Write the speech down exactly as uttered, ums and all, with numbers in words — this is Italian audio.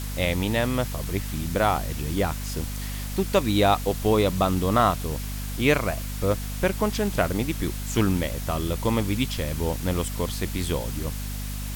Eminem, Fabri Fibra e J-Ax. Tuttavia ho poi abbandonato il rap per concentrarmi di più sul metal, come vi dicevo nello scorso episodio.